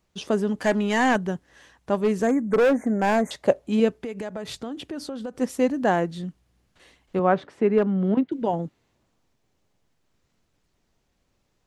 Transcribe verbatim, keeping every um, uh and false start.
fazendo caminhada, talvez a hidroginástica ia pegar bastante pessoas da terceira idade. Eu acho que seria muito bom.